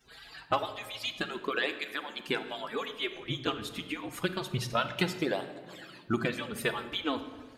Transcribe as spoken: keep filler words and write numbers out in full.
a rendu visite à nos collègues Véronique Herman et Olivier Mouly dans le studio Fréquence Mistral Castellane. L'occasion de faire un bilan